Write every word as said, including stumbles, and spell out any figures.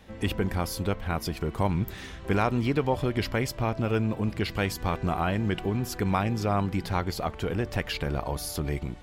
Ich bin Carsten Döpp, herzlich willkommen. Wir laden jede Woche Gesprächspartnerinnen und Gesprächspartner ein, mit uns gemeinsam die tagesaktuelle Textstelle auszulegen.